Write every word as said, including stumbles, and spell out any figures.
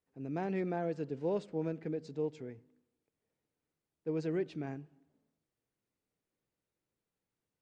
and the man who marries a divorced woman commits adultery. There was a rich man